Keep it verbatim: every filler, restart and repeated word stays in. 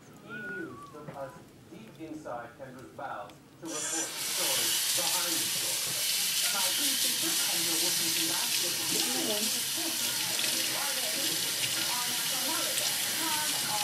E News took us deep inside Kendra's bowels to report the story behind the story. By doing the book Kendra Washington last year, we went to